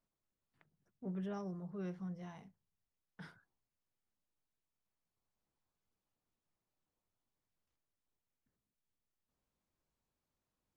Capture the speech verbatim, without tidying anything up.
我不知道我们会不会放假哎。